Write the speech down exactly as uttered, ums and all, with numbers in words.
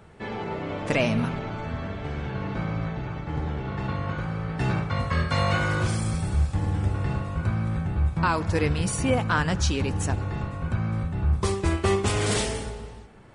Trema. Autor emisije Ana Ćirica.